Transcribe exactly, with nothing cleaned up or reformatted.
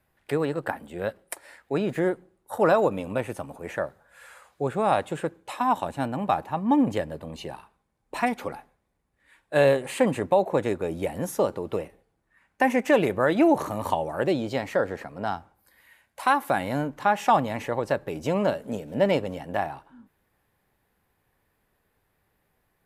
给我一个感觉，我一直后来我明白是怎么回事儿。我说啊，就是他好像能把他梦见的东西啊拍出来，呃，甚至包括这个颜色都对。但是这里边又很好玩的一件事是什么呢？他反映他少年时候在北京的你们的那个年代啊。